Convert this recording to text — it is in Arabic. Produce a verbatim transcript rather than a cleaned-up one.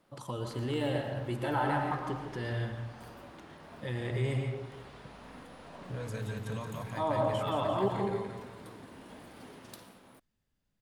خالص، اللي هي بيتقال عليها محطة آه آه ايه زي الانطلاق او حاجه، حاجه اه شوف فيها اه او كده.